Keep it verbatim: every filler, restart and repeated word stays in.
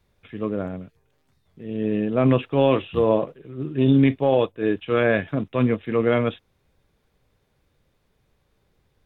Filograna. E l'anno scorso il nipote, cioè Antonio Filograna